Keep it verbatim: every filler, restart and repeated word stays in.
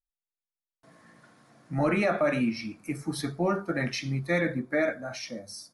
Morì a Parigi e fu sepolto nel cimitero di Père Lachaise.